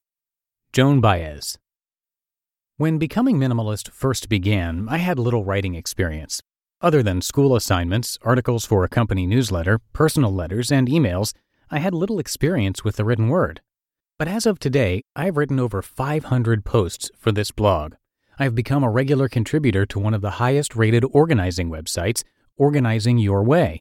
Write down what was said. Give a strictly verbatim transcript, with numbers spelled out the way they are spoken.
Joan Baez. When becoming minimalist first began, I had little writing experience. Other than school assignments, articles for a company newsletter, personal letters, and emails, I had little experience with the written word. But as of today, I've written over five hundred posts for this blog. I've become a regular contributor to one of the highest-rated organizing websites, Organizing Your Way,